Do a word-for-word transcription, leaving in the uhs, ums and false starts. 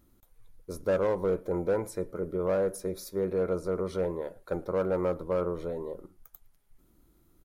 Здоровая тенденция пробивается и в сфере разоружения, контроля над вооружением.